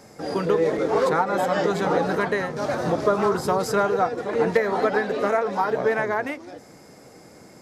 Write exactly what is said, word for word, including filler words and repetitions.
చాలా సంతోషం. ఎందుకంటే ముప్పై మూడు సంవత్సరాలుగా అంటే ఒకటి రెండు తరాలు మారిపోయినా కానీ